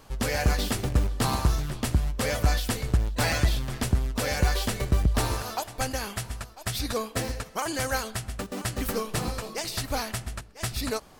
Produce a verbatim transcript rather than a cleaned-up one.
oh yeah dash me, ah, oh yeah flash me, dash, oh yeah dash me, ah. Up and down, she go, round and round, the floor, yes she bad, she know.